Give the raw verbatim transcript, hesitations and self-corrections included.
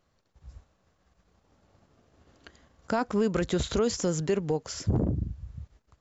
как выбрать устройство sberbox